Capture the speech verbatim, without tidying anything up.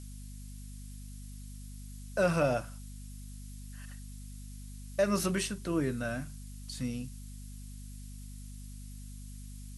Aham. É, não substitui, né? Sim.